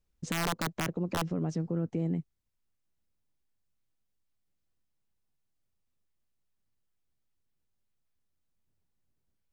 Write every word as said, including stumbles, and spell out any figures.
empezar a captar como que la información que uno tiene.